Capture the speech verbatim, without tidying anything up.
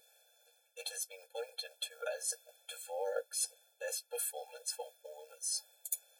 It has been pointed to as Dvorak's best performance for Warners.